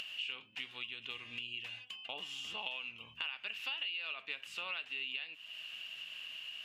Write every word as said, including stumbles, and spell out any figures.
Io voglio dormire. Ho sonno. Allora, per fare io la piazzola di Young